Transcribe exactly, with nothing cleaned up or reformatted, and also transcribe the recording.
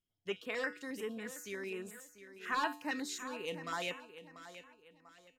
the characters the in this series, series have chemistry, have in, chemistry my in my opinion.